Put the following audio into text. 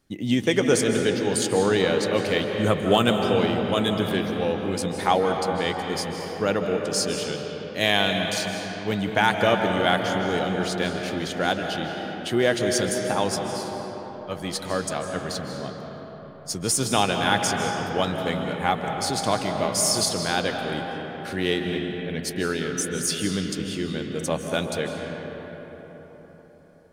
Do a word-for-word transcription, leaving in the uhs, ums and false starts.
You think of this individual story as, okay, you have one employee, one individual who is empowered to make this incredible decision. And when you back up and you actually understand the Chewy strategy, Chewy actually sends thousands of these cards out every single month. So this is not an accident of one thing that happened. This is talking about systematically creating an experience that's human to human, that's authentic,